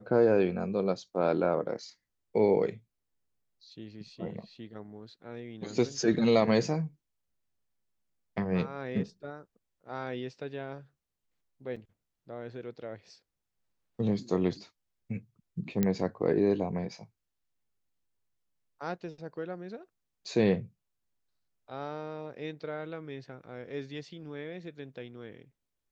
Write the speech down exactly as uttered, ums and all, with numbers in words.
acá y adivinando las palabras. Uy, Sí, sí, sí, bueno. sigamos ¿Usted adivinando. sigue en la Entonces, mesa? A ver, ah, esta, ah, y esta ya, bueno, la voy a hacer otra vez. listo, listo. ¿Qué me sacó ahí de la mesa? Ah, ¿te sacó de la mesa? Sí, Ah, entra a la mesa. Ah, es diecinueve setenta y nueve.